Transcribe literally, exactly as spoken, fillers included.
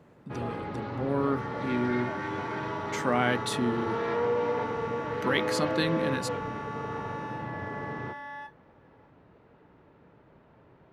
The, the more you try to break something and it's